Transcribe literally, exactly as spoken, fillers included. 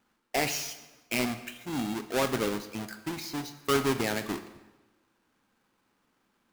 S and P orbitals increases further down a group.